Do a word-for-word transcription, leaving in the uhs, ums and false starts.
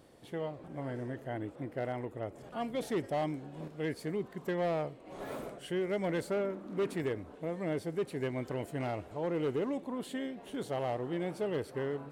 Ceva în domeniul mecanic în care am lucrat. Am găsit, am reținut câteva și rămâne să decidem. Rămâne să decidem într-un final. Orele de lucru și, și salariul, bineînțeles, că